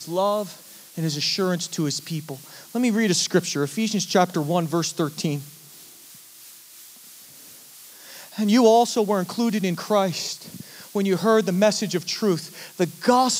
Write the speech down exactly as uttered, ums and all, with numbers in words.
love and his assurance to his people. Let me read a scripture, Ephesians chapter one, verse thirteen. And you also were included in Christ when you heard the message of truth, the gospel